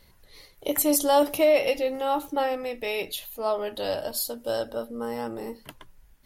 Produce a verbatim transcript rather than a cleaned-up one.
It is located in North Miami Beach, Florida, a suburb of Miami.